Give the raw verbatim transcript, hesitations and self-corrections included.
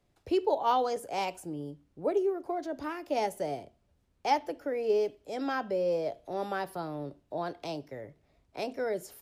People always ask me, where do you record your podcast at? At the crib, in my bed, on my phone, on Anchor. Anchor is